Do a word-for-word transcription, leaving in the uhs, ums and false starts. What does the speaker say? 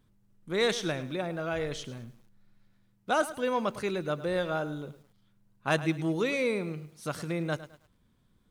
ויש להם, בלי עין הרע יש להם. ואז פרימו מתחיל לדבר על הדיבורים, סכנין